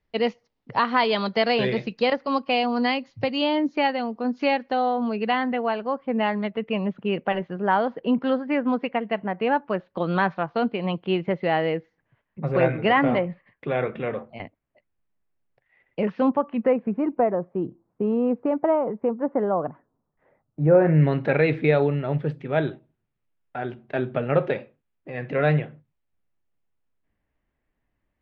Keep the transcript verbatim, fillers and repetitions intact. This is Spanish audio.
Eres, ajá, y a Monterrey. Entonces, Sí. si quieres como que una experiencia de un concierto muy grande o algo, generalmente tienes que ir para esos lados. Incluso si es música alternativa, pues con más razón tienen que irse a ciudades, Más pues grandes, ajá. grandes. Claro, claro. Eh, Es un poquito difícil, pero sí, sí, siempre, siempre se logra. Yo en Monterrey fui a un, a un festival, al, al Pal Norte, en el anterior año.